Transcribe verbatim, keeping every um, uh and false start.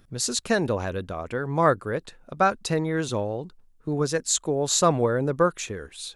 Missus Kendall had a daughter, Margaret, about ten years old, who was at school somewhere in the Berkshires.